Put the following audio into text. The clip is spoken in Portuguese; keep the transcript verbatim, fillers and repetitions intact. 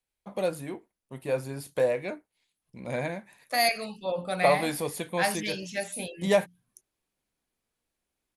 o Brasil, porque às vezes pega, né? Pega um pouco, né? Talvez você A consiga. gente, assim. E